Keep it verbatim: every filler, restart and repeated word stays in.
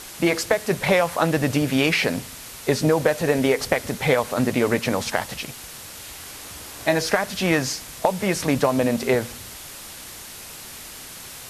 the expected payoff under the deviation is no better than the expected payoff under the original strategy. And a strategy is obviously dominant if